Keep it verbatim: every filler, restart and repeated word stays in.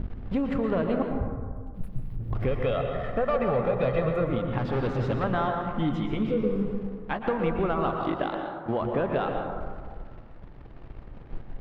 又出了另外哥哥，那到底我哥哥这部作品他说的是什么呢？一起听这里，安东尼布朗老师的《我哥哥》。